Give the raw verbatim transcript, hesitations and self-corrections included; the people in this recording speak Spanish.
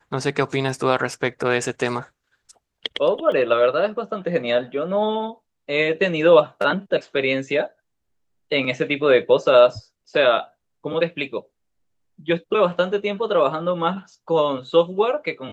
No sé qué opinas tú al respecto de ese tema. Oh, vale, la verdad es bastante genial. Yo no he tenido bastante experiencia en ese tipo de cosas. O sea, ¿cómo te explico? Yo estuve bastante tiempo trabajando más con software que con